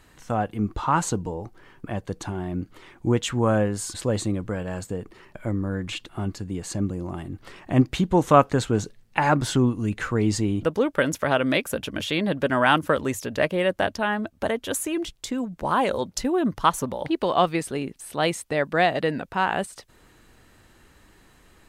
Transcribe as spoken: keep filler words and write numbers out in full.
thought impossible at the time, which was slicing of bread as it emerged onto the assembly line. And people thought this was absolutely crazy. The blueprints for how to make such a machine had been around for at least a decade at that time, but it just seemed too wild, too impossible. People obviously sliced their bread in the past.